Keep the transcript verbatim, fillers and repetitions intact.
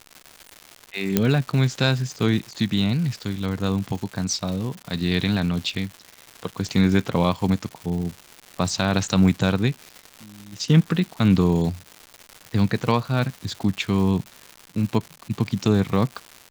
Eh, hola, ¿cómo estás? Estoy, estoy bien, estoy la verdad un poco cansado. Ayer en la noche, por cuestiones de trabajo, me tocó pasar hasta muy tarde y siempre cuando tengo que trabajar escucho un po- un poquito de rock